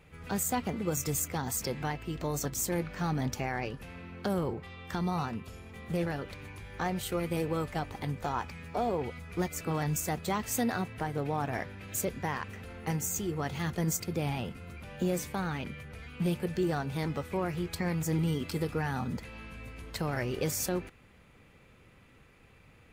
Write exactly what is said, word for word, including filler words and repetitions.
A second was disgusted by people's absurd commentary. "Oh, come on," they wrote. "I'm sure they woke up and thought, oh, let's go and set Jackson up by the water, sit back, and see what happens today. He is fine. They could be on him before he turns a knee to the ground." Tory is so